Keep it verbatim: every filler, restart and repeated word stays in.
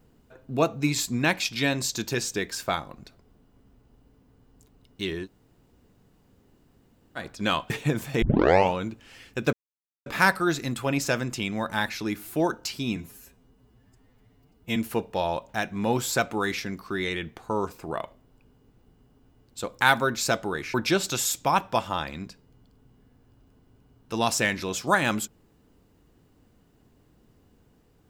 what these next-gen statistics found is... Right, no. They found that the Packers in twenty seventeen were actually fourteenth in football at most separation created per throw. So average separation. We're just a spot behind the Los Angeles Rams,